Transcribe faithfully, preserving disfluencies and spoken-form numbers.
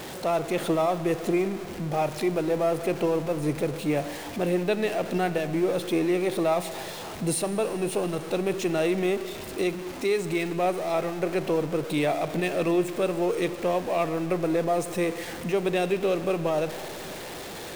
अफ्तार के ख़िलाफ़ बेहतरीन भारतीय बल्लेबाज के तौर पर जिक्र किया। महेंद्र ने अपना डेब्यू ऑस्ट्रेलिया के ख़िलाफ़ दिसंबर उन्नीस सौ उनहत्तर में चेन्नई में एक तेज़ गेंदबाज ऑलराउंडर के तौर पर किया। अपने अरूज पर वो एक टॉप ऑलराउंडर बल्लेबाज थे जो बुनियादी तौर पर भारत